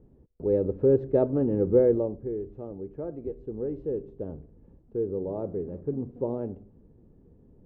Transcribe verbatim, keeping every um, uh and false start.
We are the first government in a very long period of time. We tried to get some research done through the library. They couldn't find